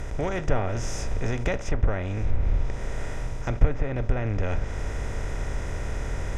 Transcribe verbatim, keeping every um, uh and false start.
what it does is it gets your brain and puts it in a blender.